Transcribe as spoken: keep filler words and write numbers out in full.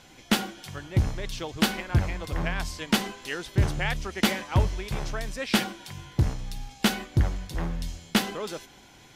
for Nick Mitchell, who cannot handle the pass, and here's Fitzpatrick again, out leading transition. Throws a